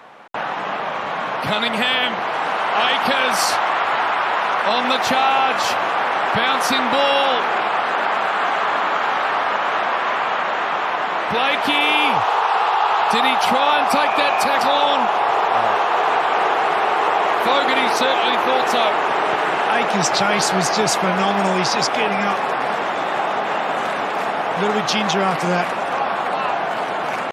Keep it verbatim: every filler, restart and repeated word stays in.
Cunningham, Akers on the charge, bouncing ball. Blakey, did he try and take that tackle on? Fogarty certainly thought so. Akers' chase was just phenomenal. He's just getting up. A little bit ginger after that.